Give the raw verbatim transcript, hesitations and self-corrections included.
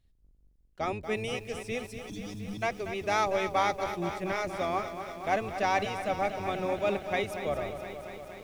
कंपनीक शीर्ष प्रबंधनक विदा होयबाक सूचना सँ कर्मचारी सभक मनोबल खसि पड़ल।